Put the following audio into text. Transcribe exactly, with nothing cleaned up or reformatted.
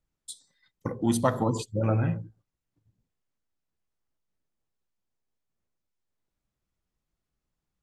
Os pacotes dela, né?